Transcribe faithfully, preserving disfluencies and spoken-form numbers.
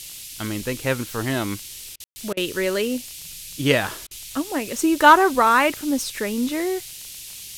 I mean, thank heaven for him. Wait, really? Yeah. Oh my god, so you got a ride from a stranger?